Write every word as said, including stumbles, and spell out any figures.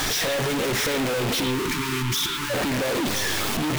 having a friend like you means happy days. You